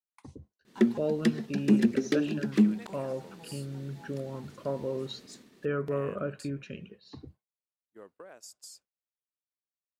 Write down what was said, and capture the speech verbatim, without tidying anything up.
Following the accession of King Juan Carlos, there were a few changes. Your breasts